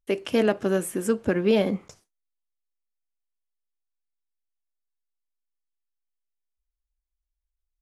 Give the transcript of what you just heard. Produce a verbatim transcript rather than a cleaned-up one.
De que la pasaste súper bien.